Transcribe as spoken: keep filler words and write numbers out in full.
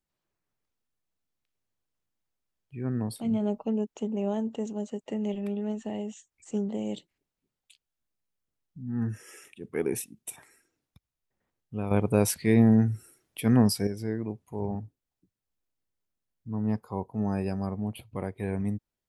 Yo no sé. Mañana cuando te levantes vas a tener mil mensajes sin leer. Mm, qué perecita. La verdad es que yo no sé, ese grupo no me acabó como de llamar mucho para quererme